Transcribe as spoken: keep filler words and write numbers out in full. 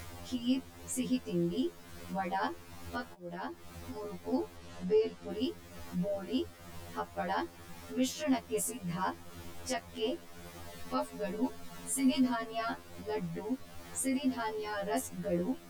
ಖೀರ್ ಸಿಹಿ ತಿಂಡಿ, ವಡ, ಪಕೋಡ, ಮುರುಕು, ಬೇಲ್ಪುರಿ, ಬೋಳಿ, ಹಪ್ಪಳ, ಮಿಶ್ರಣಕ್ಕೆ ಸಿದ್ಧ, ಚಕ್ಕೆ, ಪಫ್ಗಳು, ಸಿರಿಧಾನ್ಯ ಲಡ್ಡು, ಸಿರಿಧಾನ್ಯ ರಸ್ಕ್ಗಳು,